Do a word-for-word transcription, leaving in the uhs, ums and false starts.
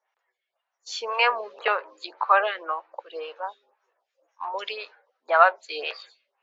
Kimwe mu byo gikora ni ukureba muri nyababyeyi